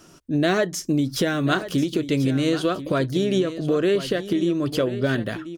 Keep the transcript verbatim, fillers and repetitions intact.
NADS ni chama kilichotengenezwa kwa ajili ya kuboresha kilimo cha Uganda.